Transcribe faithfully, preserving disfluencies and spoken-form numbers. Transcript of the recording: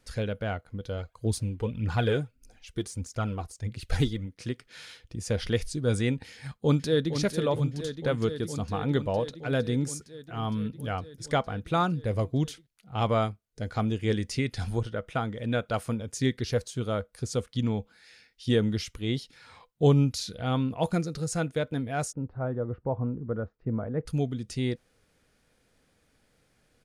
Trellder Berg mit der großen bunten Halle. Spätestens dann macht es, denke ich, bei jedem Klick. Die ist ja schlecht zu übersehen. Und äh, die und, Geschäfte äh, laufen und, gut, äh, da wird jetzt nochmal angebaut. Und, Allerdings, und, ähm, und, ja, es gab einen Plan, der war gut, aber dann kam die Realität, da wurde der Plan geändert. Davon erzählt Geschäftsführer Christoph Gino hier im Gespräch. Und ähm, auch ganz interessant, wir hatten im ersten Teil ja gesprochen über das Thema Elektromobilität.